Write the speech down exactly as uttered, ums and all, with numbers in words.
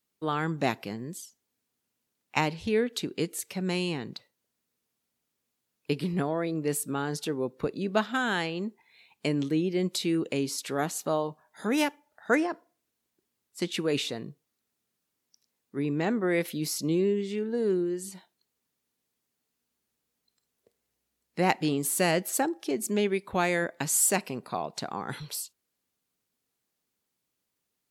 alarm beckons, adhere to its command. Ignoring this monster will put you behind and lead into a stressful, hurry up, hurry up situation. Remember, if you snooze, you lose. That being said, some kids may require a second call to arms.